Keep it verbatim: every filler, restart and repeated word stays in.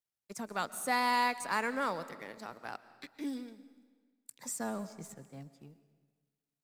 They talk about sex. I don't know what they're going to talk about. So she's so damn cute.